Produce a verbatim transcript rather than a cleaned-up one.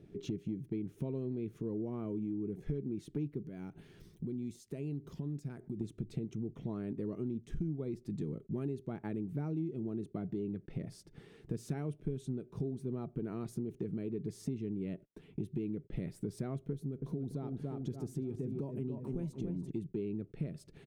which if you've been following me for a while, you would have heard me speak about. When you stay in contact with this potential client, there are only two ways to do it. One is by adding value and one is by being a pest. The salesperson that calls them up and asks them if they've made a decision yet is being a pest. The salesperson that calls up just to see if they've got any questions is being a pest.